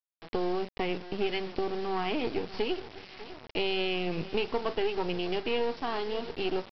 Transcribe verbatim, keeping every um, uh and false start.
todo está, gira en torno a ellos, ¿sí? Eh, y como te digo, mi niño tiene dos años y los